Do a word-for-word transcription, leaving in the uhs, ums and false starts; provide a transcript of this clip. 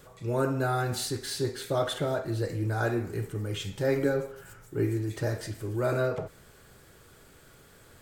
one nine six six Foxtrot is at United Information Tango, ready to taxi for run up.